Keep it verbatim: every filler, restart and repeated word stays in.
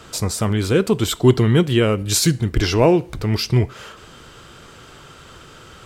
На самом деле из-за этого, то есть в какой-то момент я действительно переживал, потому что, ну,